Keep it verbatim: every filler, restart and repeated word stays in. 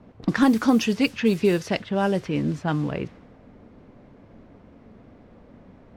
a kind of contradictory view of sexuality in some ways.